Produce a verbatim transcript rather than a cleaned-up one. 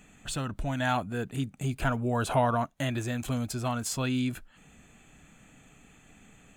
or so to point out that he, he kind of wore his heart on, and his influences on his sleeve.